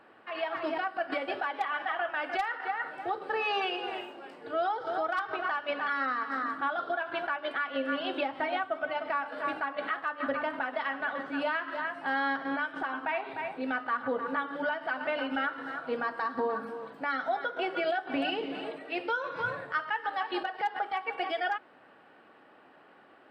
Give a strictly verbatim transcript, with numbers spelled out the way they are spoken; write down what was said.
yang suka terjadi pada anak remaja putri. Terus kurang vitamin A. Kalau kurang vitamin A ini biasanya pemberian vitamin A kami berikan pada anak usia uh, enam sampai lima tahun, enam bulan sampai lima tahun. Nah, untuk gizi lebih itu akan mengakibatkan penyakit degenerasi.